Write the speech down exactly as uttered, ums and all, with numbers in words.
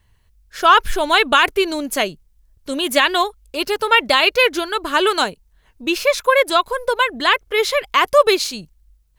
সবসময় বাড়তি নুন চাই! তুমি জানো এটা তোমার ডায়েটের জন্য ভালো নয়, বিশেষ করে যখন তোমার ব্লাড প্রেশার এত বেশি।